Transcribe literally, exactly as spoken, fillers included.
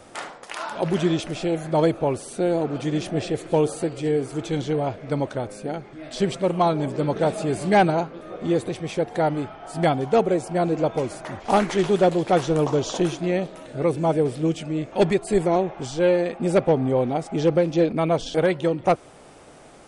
Obudziliśmy się w nowej Polsce, obudziliśmy się w Polsce, gdzie zwyciężyła demokracja. Czymś normalnym w demokracji jest zmiana i jesteśmy świadkami zmiany, dobrej zmiany dla Polski. Andrzej Duda był także na Lubelszczyźnie, rozmawiał z ludźmi, obiecywał, że nie zapomni o nas i że będzie na nasz region patrzył.